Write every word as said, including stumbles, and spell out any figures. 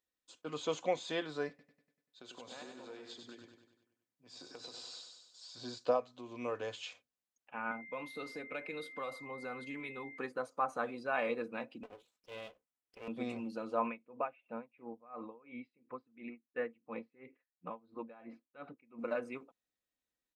pelos seus conselhos aí. Seus conselhos aí sobre esses, esses estados do, do Nordeste. Ah, vamos torcer para que nos próximos anos diminua o preço das passagens aéreas, né? Que é, nos hum. últimos anos aumentou bastante o valor e isso impossibilita de conhecer novos lugares, tanto aqui do Brasil